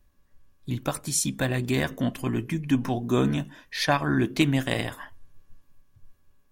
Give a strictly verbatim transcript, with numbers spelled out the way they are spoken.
Il participe à la guerre contre le duc de Bourgogne Charles le Téméraire.